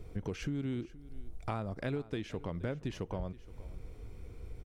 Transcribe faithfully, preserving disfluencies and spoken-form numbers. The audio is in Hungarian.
Mikor sűrű, állnak előtte is sokan, bent is sokan van,